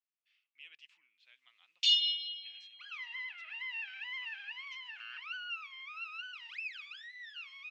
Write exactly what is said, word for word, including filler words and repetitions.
Mere værdifulde end særlig mange andre, og det er fordi alle tænker, at det er